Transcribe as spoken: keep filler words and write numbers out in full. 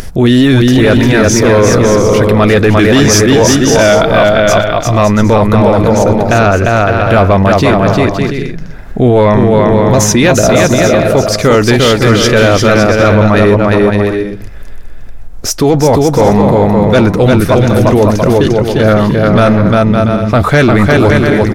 Och i utredningen så, så, så försöker man leda i bevis på att, att mannen bakom varelsen är, är Rawa Majid. Och, och man ser där att Fox Kurdish, kurdiska räven, Rawa Majid står bakom om väldigt omfattande drogtrafik. Men, men, men han själv inte åker.